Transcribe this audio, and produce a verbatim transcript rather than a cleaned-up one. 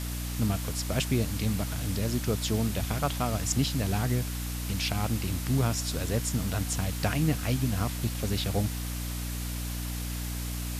Nur mal kurz Beispiel, in, dem, in der Situation, der Fahrradfahrer ist nicht in der Lage, den Schaden, den du hast, zu ersetzen und dann zahlt deine eigene Haftpflichtversicherung